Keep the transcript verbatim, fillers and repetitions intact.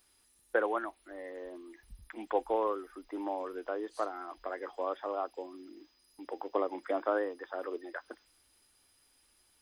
pero bueno, eh, un poco los últimos detalles para, para que el jugador salga con un poco con la confianza de, de saber lo que tiene que hacer.